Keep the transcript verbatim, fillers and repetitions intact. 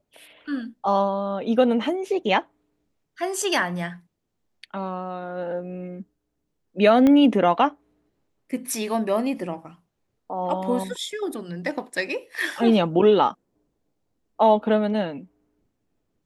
응. 어, 이거는 한식이야? 한식이 아니야. 어, 음, 면이 들어가? 그치, 이건 면이 들어가. 아, 벌써 어, 쉬워졌는데, 갑자기? 아니야, 몰라. 어, 그러면은,